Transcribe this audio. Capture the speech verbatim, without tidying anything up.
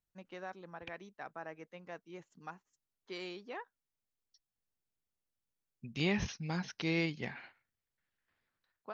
tiene que darle Margarita para que tenga diez más que ella? Diez más que ella.